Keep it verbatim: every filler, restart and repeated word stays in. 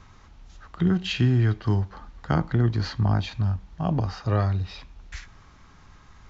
включи ютуб как люди смачно обосрались